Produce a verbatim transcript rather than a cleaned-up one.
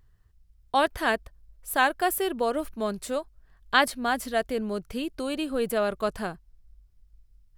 অর্থাৎ সার্কাসের বরফ মঞ্চ আজ মাঝরাতের মধ্যেই তৈরি হয়ে যাওয়ার কথা।